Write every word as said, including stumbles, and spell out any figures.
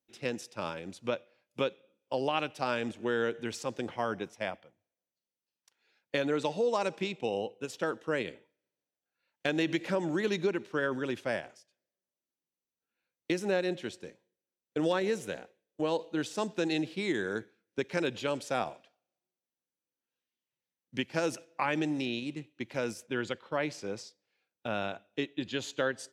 tense times, but, but a lot of times where there's something hard that's happened. And there's a whole lot of people that start praying, and they become really good at prayer really fast. Isn't that interesting? And why is that? Well, there's something in here that kind of jumps out. Because I'm in need, because there's a crisis, uh, it, it just starts